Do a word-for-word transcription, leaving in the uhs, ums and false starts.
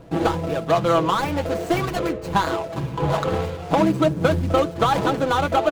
Got here, brother of mine, it's the same in every town. Ponies with thirsty boats, dry tongues, and not a drop of